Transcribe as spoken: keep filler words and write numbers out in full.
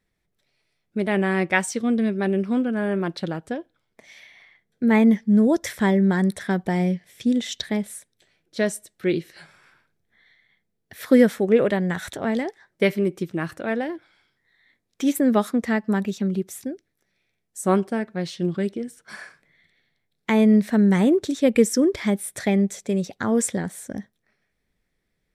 Mit einer Gassi-Runde mit meinem Hund und einer Matcha-Latte. Mein Notfallmantra bei viel Stress. Just breathe. Früher Vogel oder Nachteule? Definitiv Nachteule. Diesen Wochentag mag ich am liebsten. Sonntag, weil es schön ruhig ist. Ein vermeintlicher Gesundheitstrend, den ich auslasse.